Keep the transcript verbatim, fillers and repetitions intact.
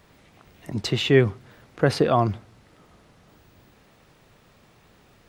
and tissue, press it on.